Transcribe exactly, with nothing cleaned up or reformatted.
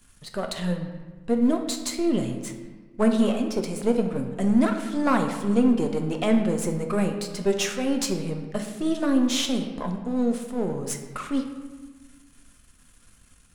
Had got home, but not too late. When he entered his living room, enough life lingered in the embers in the grate to betray to him a feline shape on all fours, creep